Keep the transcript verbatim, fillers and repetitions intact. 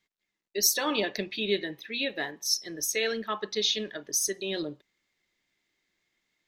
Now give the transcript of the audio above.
Estonia competed in three events in the sailing competition of the Sydney Olympics.